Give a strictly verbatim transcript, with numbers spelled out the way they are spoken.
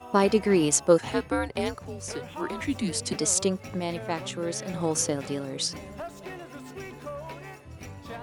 By degrees, both Hepburn and Coulson were introduced to distinct manufacturers and wholesale dealers.